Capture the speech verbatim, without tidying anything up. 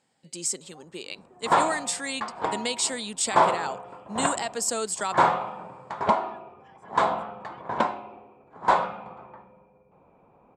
decent human being. If you're intrigued, then make sure you check it out. New episodes drop